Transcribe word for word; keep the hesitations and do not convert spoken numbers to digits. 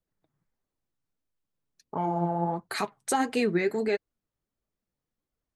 어, 갑자기 외국에